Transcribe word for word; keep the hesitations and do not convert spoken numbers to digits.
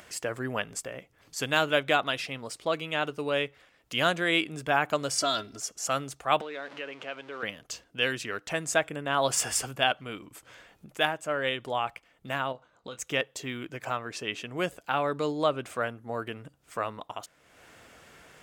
every Wednesday. So now that I've got my shameless plugging out of the way, DeAndre Ayton's back on the Suns. Suns probably aren't getting Kevin Durant. There's your ten-second analysis of that move. That's our A block. Now, let's get to the conversation with our beloved friend Morgan from Austin.